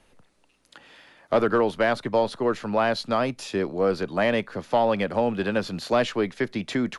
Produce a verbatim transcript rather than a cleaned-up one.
Other girls basketball scores from last night. It was Atlantic falling at home to Denison Schleswig fifty-two